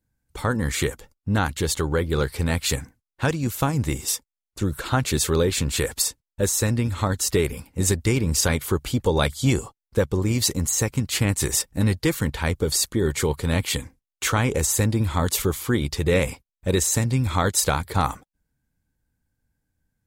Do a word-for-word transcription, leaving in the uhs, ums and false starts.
Partnership, not just a regular connection. How do you find these? Through conscious relationships. Ascending Hearts Dating is a dating site for people like you that believes in second chances and a different type of spiritual connection. Try Ascending Hearts for free today at ascending hearts dot com.